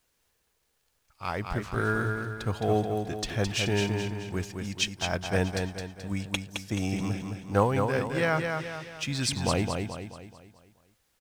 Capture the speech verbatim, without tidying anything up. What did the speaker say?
I prefer to hold the tension with each Advent week theme, knowing that, yeah, Jesus might